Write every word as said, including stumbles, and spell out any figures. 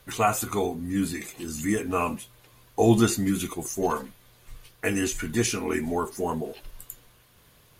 Classical music is Vietnam's oldest musical form and is traditionally more formal.